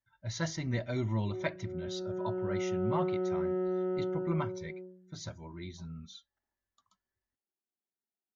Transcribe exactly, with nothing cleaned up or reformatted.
assessing the overall effectiveness of Operation Market Time is problematic for several reasons.